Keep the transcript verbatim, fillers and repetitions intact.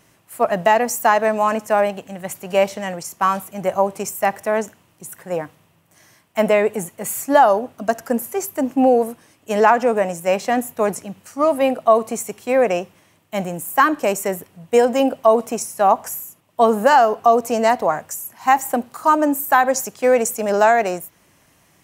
for a better cyber monitoring, investigation, and response in the O T sectors is clear. And there is a slow but consistent move in large organizations towards improving O T security and, in some cases, building O T S O Cs, although O T networks have some common cybersecurity similarities